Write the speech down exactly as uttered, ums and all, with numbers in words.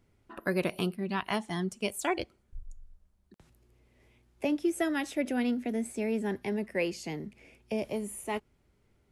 or go to anchor dot f m to get started. Thank you so much for joining for this series on immigration. It is such